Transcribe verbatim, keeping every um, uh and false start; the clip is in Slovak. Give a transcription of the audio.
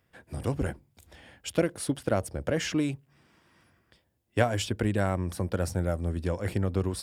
No dobre. Štrk, substrát sme prešli. Ja ešte pridám, som teraz nedávno videl Echinodorus